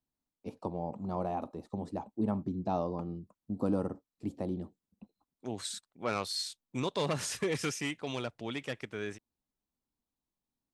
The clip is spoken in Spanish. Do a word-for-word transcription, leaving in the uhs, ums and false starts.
es como una obra de arte, es como si las hubieran pintado con un color cristalino. Uf, bueno, s- no todas, eso sí, como las públicas que te decía.